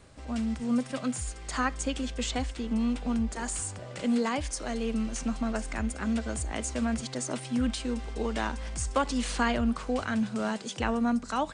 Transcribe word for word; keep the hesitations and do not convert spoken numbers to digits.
und womit wir uns tagtäglich beschäftigen. Und das in live zu erleben, ist nochmal was ganz anderes, als wenn man sich das auf YouTube oder Spotify und Co. anhört. Ich glaube, man braucht